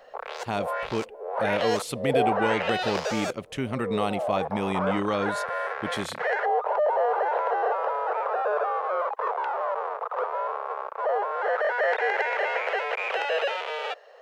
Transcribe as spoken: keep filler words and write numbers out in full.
have put uh, or submitted a world record bid of two hundred ninety-five million euros, which is